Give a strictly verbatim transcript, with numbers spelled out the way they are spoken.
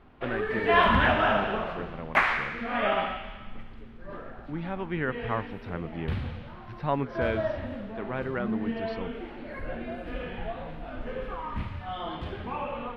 And I did that I want to share. We have over here a powerful time of year. The Talmud says that right around the winter solstice,